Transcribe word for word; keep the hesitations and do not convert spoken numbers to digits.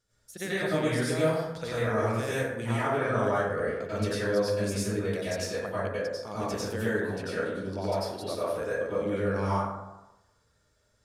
So did it a couple years ago, playing around with it. We have it in our library of materials, and we studied against it quite a bit. Um, it's a very cool material. You do lots of cool stuff with it, but we are not